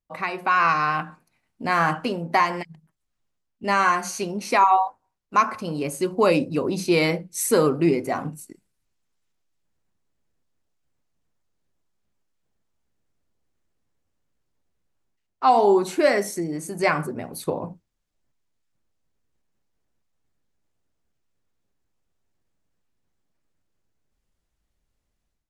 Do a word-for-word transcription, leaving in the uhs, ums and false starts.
开发啊，那订单啊，那行销 marketing 也是会有一些策略这样子。哦，确实是这样子，没有错。